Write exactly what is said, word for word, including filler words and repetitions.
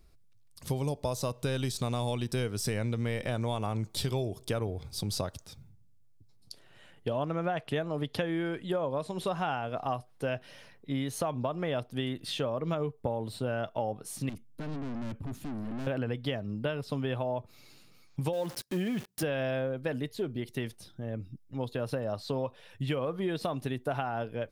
Får väl hoppas att eh, lyssnarna har lite överseende med en och annan kråka då, som sagt. Ja, nej men verkligen. Och vi kan ju göra som så här att eh, i samband med att vi kör de här uppehållsavsnitten med profiler eller legender som vi har valt ut eh, väldigt subjektivt eh, måste jag säga, så gör vi ju samtidigt det här